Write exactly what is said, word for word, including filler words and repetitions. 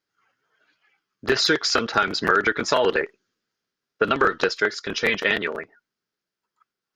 Districts sometimes merge or consolidate; the number of districts can change annually.